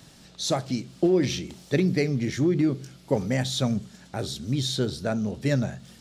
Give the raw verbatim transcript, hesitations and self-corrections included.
Só que hoje, trinta e um de julho, começam as missas da novena,